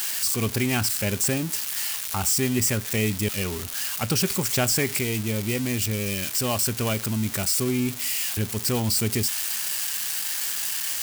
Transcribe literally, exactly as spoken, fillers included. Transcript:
skoro trinásť percent a sedemdesiatpäť eur. A to všetko v čase, keď vieme, že celá svetová ekonomika stojí, že po celom svete